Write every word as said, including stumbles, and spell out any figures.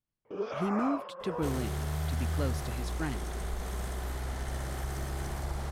He moved to Berlin to be close to his friend.